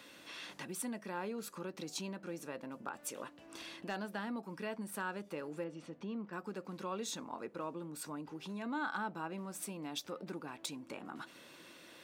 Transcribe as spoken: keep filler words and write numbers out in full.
da bi se na kraju skoro trećina proizvedenog bacila. Danas dajemo konkretne savete u vezi sa tim kako da kontrolišemo ovaj problem u svojim kuhinjama, a bavimo se i nešto drugačijim temama.